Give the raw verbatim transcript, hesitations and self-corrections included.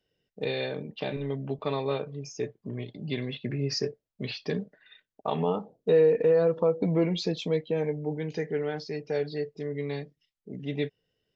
E, kendimi bu kanala hissetmi, girmiş gibi hissetmiştim. Ama e, eğer farklı bölüm seçmek, yani bugün tekrar üniversiteyi tercih ettiğim güne gidip